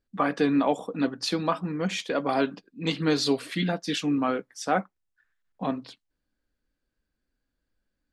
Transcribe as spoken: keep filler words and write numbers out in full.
weiterhin auch in einer Beziehung machen möchte, aber halt nicht mehr so viel, hat sie schon mal gesagt. Und